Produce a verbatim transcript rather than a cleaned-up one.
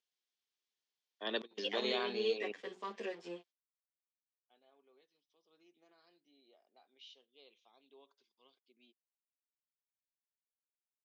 أنا إيه بالنسبة لي يعني أولوياتك في الفترة دي؟ أنا أولوياتي في الفترة دي إن أنا عندي لأ مش شغّال، فعندي وقت فراغ كبير.